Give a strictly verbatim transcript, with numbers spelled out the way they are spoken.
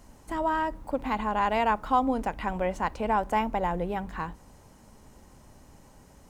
ทราบว่าคุณแพทาราได้รับข้อมูลจากทางบริษัทที่เราแจ้งไปแล้วหรือยังคะ